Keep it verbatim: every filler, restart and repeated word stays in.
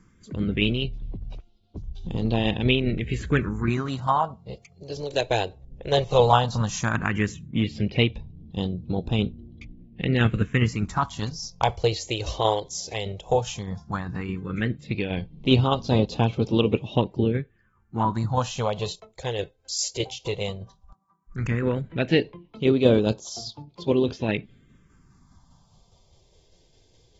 on the beanie. And, uh, I mean, if you squint really hard, it doesn't look that bad. And then for the lines on the shirt, I just used some tape and more paint. And now for the finishing touches, I placed the hearts and horseshoe where they were meant to go. The hearts I attached with a little bit of hot glue, while the horseshoe I just kind of stitched it in. Okay, well, that's it. Here we go. That's, that's what it looks like.